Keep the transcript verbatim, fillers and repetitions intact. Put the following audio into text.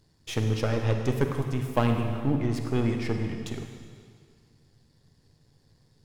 which I have had difficulty finding who it is clearly attributed to.